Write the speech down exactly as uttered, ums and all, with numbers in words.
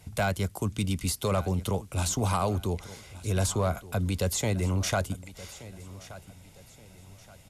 a colpi di pistola contro la sua auto e la sua abitazione denunciati